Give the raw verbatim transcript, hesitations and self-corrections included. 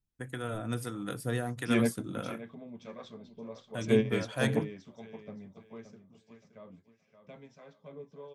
ده كده نزل سريعا كده Tiene, بس ال- tiene como muchas razones por las cuales هجيب حاجة. eh, su comportamiento puede ser justificable. También sabes cuál otro